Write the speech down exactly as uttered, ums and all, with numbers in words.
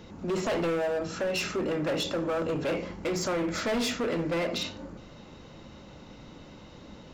beside the fresh fruit and vegetable, eh, veg, eh, sorry, fresh fruit and veg,